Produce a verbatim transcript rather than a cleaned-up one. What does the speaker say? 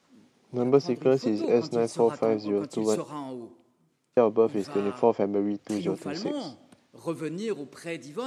Number sequence is S nine four five zero two one. Date of birth is twenty-fourth February two thousand twenty-six.